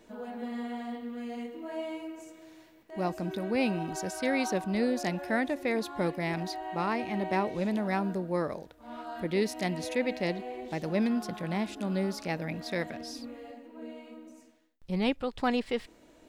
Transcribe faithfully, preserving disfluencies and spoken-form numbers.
Women with Wings. Welcome to Wings, a series of news and current affairs programs by and about women around the world, produced and distributed by the Women's International News Gathering Service. In April twenty fifteen,